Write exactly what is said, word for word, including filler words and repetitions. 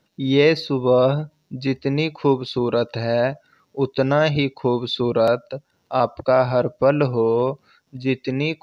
ये सुबह जितनी खूबसूरत है, उतना ही खूबसूरत आपका हर पल हो। जितनी